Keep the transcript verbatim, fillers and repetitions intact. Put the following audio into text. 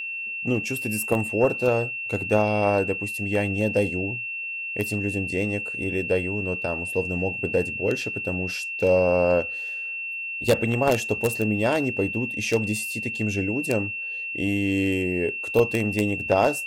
ну, чувство дискомфорта, когда, допустим, я не даю этим людям денег или даю, но там условно мог бы дать больше, потому что я понимаю, что после меня они пойдут еще к десяти таким же людям, и кто-то им денег даст,